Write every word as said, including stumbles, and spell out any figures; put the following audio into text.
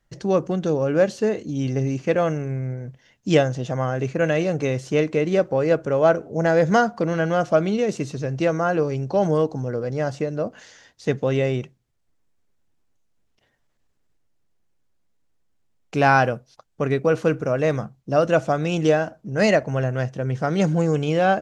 estuvo a punto de volverse y les dijeron, Ian se llamaba, le dijeron a Ian que si él quería podía probar una vez más con una nueva familia y si se sentía mal o incómodo, como lo venía haciendo, se podía ir. Claro, porque ¿cuál fue el problema? La otra familia no era como la nuestra. Mi familia es muy unida